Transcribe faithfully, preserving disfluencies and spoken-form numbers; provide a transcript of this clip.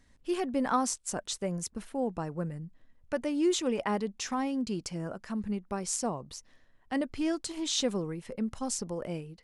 He had been asked such things before by women, but they usually added trying detail accompanied by sobs, and appealed to his chivalry for impossible aid.